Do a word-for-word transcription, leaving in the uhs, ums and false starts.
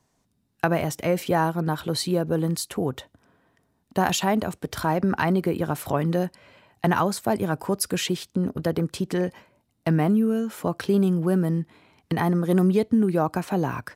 Aber erst elf Jahre nach Lucia Berlins Tod. Da erscheint auf Betreiben einiger ihrer Freunde eine Auswahl ihrer Kurzgeschichten unter dem Titel A Manual for Cleaning Women in einem renommierten New Yorker Verlag.